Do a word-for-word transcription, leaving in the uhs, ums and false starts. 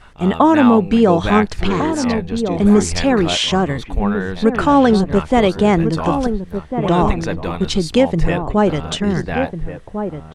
An um, automobile honked past, and Miss Terry shuddered, recalling the pathetic end of the dog, which had given her quite a turn.